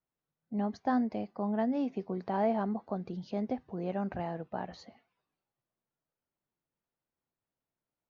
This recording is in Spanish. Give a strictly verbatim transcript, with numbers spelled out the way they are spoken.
No obstante, con grandes dificultades ambos contingentes pudieron reagruparse.